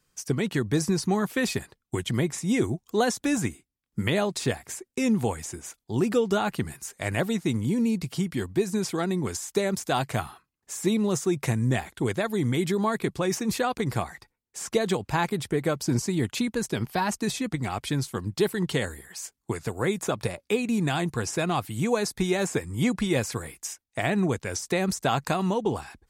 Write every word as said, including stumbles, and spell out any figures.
to make your business more efficient, which makes you less busy. Mail checks, invoices, legal documents, and everything you need to keep your business running with Stamps dot com. Seamlessly connect with every major marketplace and shopping cart. Schedule package pickups and see your cheapest and fastest shipping options from different carriers, with rates up to eighty-nine percent off U S P S and U P S rates. And with the Stamps dot com mobile app,